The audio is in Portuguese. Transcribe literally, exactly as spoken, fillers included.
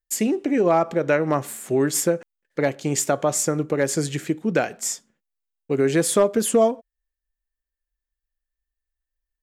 sempre lá para dar uma força para quem está passando por essas dificuldades. Por hoje é só, pessoal.